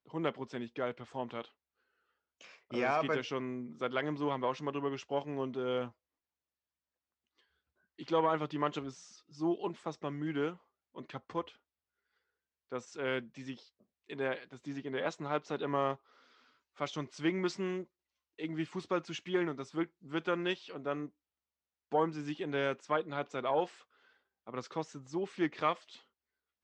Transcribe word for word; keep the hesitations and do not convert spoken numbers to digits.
hundertprozentig geil performt hat. Also ja, das geht ja schon seit langem so, haben wir auch schon mal drüber gesprochen und äh, ich glaube einfach, die Mannschaft ist so unfassbar müde und kaputt, dass äh, die sich in der, dass die sich in der ersten Halbzeit immer fast schon zwingen müssen, irgendwie Fußball zu spielen und das wird, wird dann nicht und dann bäumen sie sich in der zweiten Halbzeit auf, aber das kostet so viel Kraft,